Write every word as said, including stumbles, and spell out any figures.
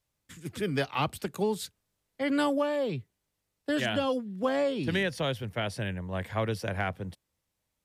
the obstacles. There's no way. There's yeah. no way. To me, it's always been fascinating. I'm like, how does that happen?